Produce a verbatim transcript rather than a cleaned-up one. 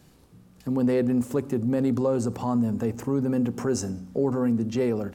And when they had inflicted many blows upon them, they threw them into prison, ordering the jailer